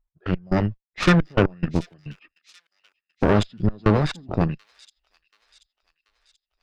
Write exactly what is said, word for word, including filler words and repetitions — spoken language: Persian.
پیمان چه میتوانید بکنید؟ بایستی نظر شروع کنید.